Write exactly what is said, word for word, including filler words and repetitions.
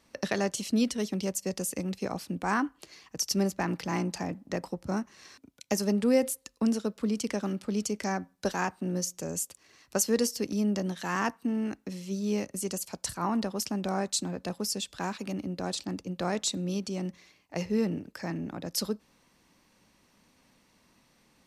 relativ niedrig und jetzt wird das irgendwie offenbar, also zumindest bei einem kleinen Teil der Gruppe. Also wenn du jetzt unsere Politikerinnen und Politiker beraten müsstest, was würdest du ihnen denn raten, wie sie das Vertrauen der Russlanddeutschen oder der Russischsprachigen in Deutschland in deutsche Medien erhöhen können oder zurück?